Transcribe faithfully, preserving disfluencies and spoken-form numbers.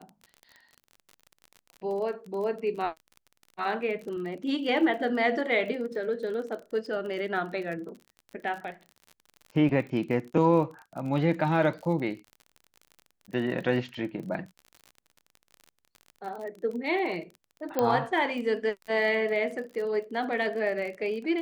बहुत बहुत दिमाग है तुम्हें। ठीक है, मतलब मैं तो रेडी हूँ, चलो चलो सब कुछ अ, मेरे नाम पे कर दो फटाफट। ठीक है ठीक है, तो अ, मुझे कहाँ रखोगे रजि- रजिस्ट्री के बाद? अ, तुम्हें तो बहुत हाँ। सारी जगह है, रह सकते हो, इतना बड़ा घर है, कहीं भी